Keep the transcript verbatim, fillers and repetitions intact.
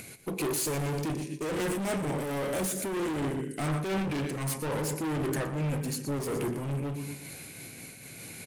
Ok, c'est noté. Et maintenant, bon, euh, est-ce que, en termes de transport, est-ce que le Cameroun dispose de bonnes routes?